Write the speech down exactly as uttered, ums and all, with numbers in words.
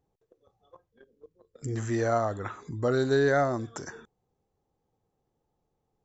виа гра бриллианты